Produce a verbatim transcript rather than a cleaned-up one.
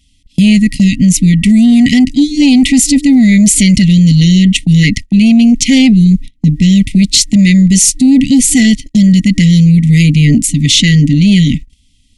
Here the curtains were drawn, and all the interest of the room centred on the large white gleaming table about which the members stood or sat under the downward radiance of a chandelier.